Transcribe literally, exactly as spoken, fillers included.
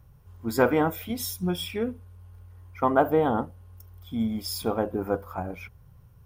Vous avez un fils, monsieur ? J'en avais un qui serait de votre âge.